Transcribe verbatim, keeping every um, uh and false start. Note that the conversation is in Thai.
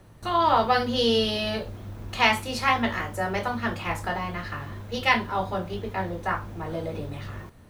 ก็บางทีแคสที่ใช่มันอาจจะไม่ต้องทำแคสก็ได้นะคะพี่กันเอาคนที่พี่กันรู้จักมาเลยเลยดีไหมคะ